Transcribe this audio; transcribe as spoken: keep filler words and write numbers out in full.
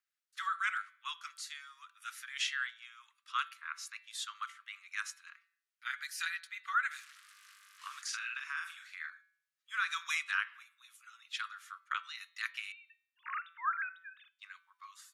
Stuart Ritter, welcome to the Fiduciary U podcast. Thank you so much for being a guest today. I'm excited to be part of it. I'm excited to have you here. You and I go way back. We, we've known each other for probably a decade. You know, we're both